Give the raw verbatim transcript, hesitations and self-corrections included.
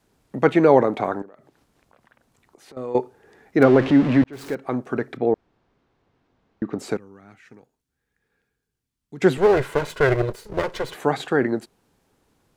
but you know what I'm talking about. So, you know, like you, you just get unpredictable, you consider rational, which is really frustrating. And it's not just frustrating, it's